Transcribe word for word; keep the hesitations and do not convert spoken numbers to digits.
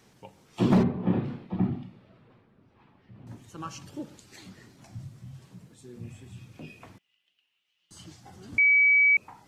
Bon. Ça marche trop. C'est